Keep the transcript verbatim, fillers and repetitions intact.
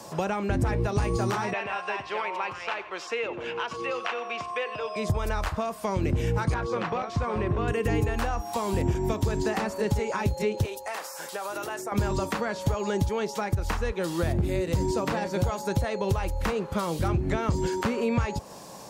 But I'm the type that like to light another joint like Cypress Hill. I still do be spit loogies when I puff on it. I got some bucks on it, but it ain't enough on it. Fuck with the S, the T, I, D, E, S. Nevertheless, I'm hella fresh, rolling joints like a cigarette. Hit it. So pass across the table like ping pong. I'm gone, beating my